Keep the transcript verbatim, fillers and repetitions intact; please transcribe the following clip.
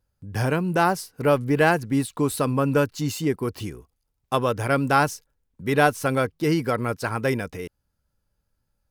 धरमदास र विराजबिचको सम्बन्ध चिसिएको थियो, अब धरमदास विराजसँग केही गर्न चाहँदैनथे।